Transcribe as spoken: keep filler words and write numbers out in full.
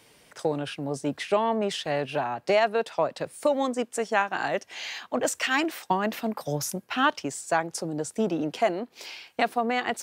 elektronischen Musik, Jean-Michel Jarre. Der wird heute fünfundsiebzig Jahre alt und ist kein Freund von großen Partys, sagen zumindest die, die ihn kennen. Ja, vor mehr als